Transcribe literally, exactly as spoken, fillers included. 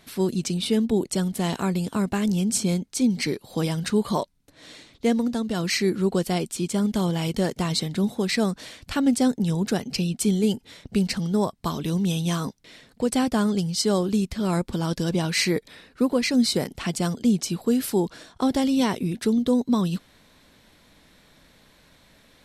府已经宣布将在二零二八年前禁止火羊出口。联盟党表示，如果在即将到来的大选中获胜，他们将扭转这一禁令，并承诺保留绵羊。国家党领袖利特尔普劳德表示，如果胜选，他将立即恢复澳大利亚与中东贸易